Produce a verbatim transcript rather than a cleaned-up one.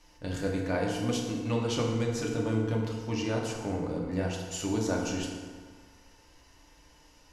radicais, mas não deixa obviamente de ser também um campo de refugiados com milhares de pessoas. Há registro